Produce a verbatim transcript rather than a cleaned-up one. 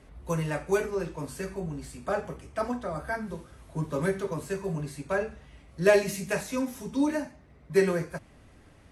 con el acuerdo del Consejo Municipal, porque estamos trabajando junto a nuestro Consejo Municipal, la licitación futura de los estacionamientos.